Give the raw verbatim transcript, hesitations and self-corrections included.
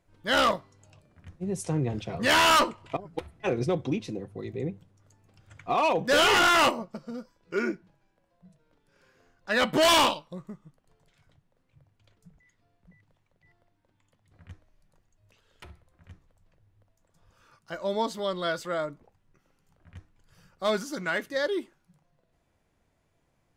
No! Need a stun gun challenge. No! Oh, there's no bleach in there for you, baby. Oh! No! I got ball! I almost won last round. Oh, is this a knife, Daddy?